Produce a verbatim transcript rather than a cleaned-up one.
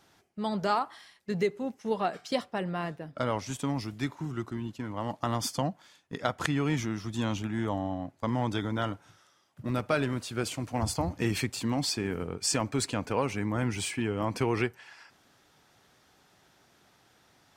mandat de dépôt pour Pierre Palmade. Alors justement, je découvre le communiqué mais vraiment à l'instant. Et a priori, je, je vous dis, hein, j'ai lu en, vraiment en diagonale, on n'a pas les motivations pour l'instant. Et effectivement, c'est, euh, c'est un peu ce qui interroge. Et moi-même, je suis euh, interrogé.